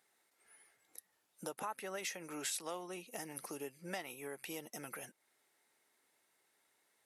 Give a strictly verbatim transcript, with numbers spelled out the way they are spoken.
The population grew slowly and included many European immigrant.